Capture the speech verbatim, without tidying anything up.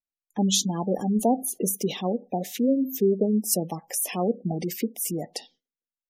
Am Schnabelansatz ist die Haut bei vielen Vögeln zur Wachshaut modifiziert.